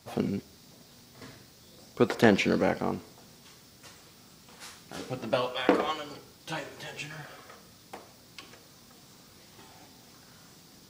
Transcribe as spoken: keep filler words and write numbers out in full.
And put the tensioner back on. Put the belt back on and tighten the tensioner.